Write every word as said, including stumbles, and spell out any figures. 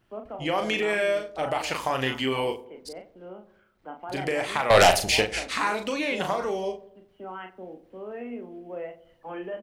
یا میره بخش خانگی و به حرارت میشه. هر دوی اینها رو